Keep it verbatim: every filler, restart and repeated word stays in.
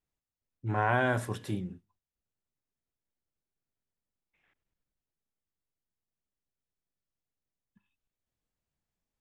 معاه اربعتاشر.